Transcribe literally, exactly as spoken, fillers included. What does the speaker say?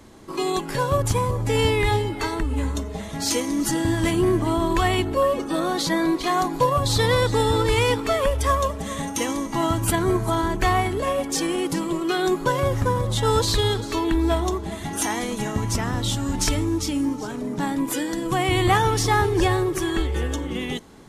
虎口天地人遨游，仙子凌波微步，落山飘忽，事不一回头。流过葬花带泪，几度轮回，何处是红楼？才有家书千金万般滋味，料想样子日日。